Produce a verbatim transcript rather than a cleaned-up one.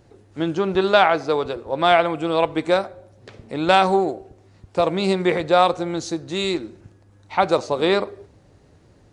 من جند الله عز وجل، وما يعلم جنود ربك إلا هو. ترميهم بحجارة من سجيل، حجر صغير